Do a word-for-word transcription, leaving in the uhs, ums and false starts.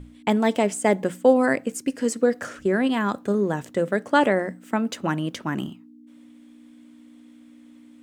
And like I've said before, it's because we're clearing out the leftover clutter from twenty twenty.